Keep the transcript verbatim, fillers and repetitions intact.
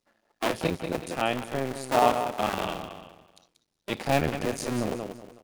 I think the time frame stuff, um, it kind of gets in the